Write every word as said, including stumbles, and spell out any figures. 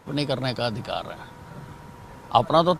अपने करने का अधिकार है। अपना तो